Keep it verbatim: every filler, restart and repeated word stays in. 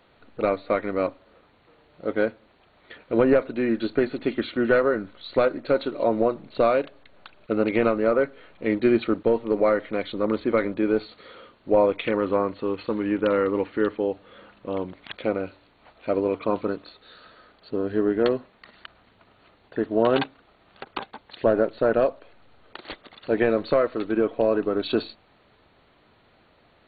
that I was talking about. Okay? And what you have to do, you just basically take your screwdriver and slightly touch it on one side, and then again on the other, and you do this for both of the wire connections. I'm going to see if I can do this while the camera's on, so some of you that are a little fearful um, kind of have a little confidence. So here we go. Take one, slide that side up. Again, I'm sorry for the video quality, but it's just